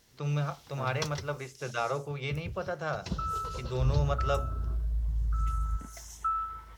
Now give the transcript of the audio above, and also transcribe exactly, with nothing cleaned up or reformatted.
तुम तुम्हारे मतलब रिश्तेदारों को ये नहीं पता था कि दोनों मतलब